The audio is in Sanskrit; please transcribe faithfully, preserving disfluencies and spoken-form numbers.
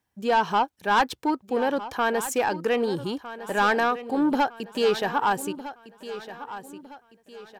द्याः राजपूत पुनरुत्थानस्य अग्रणीः राणा कुम्भ इत्येषः आसीत्।